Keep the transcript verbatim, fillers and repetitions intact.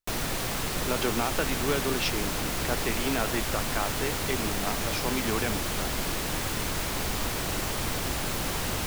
La giornata di due adolescenti, Caterina detta Kate e Luna, la sua migliore amica.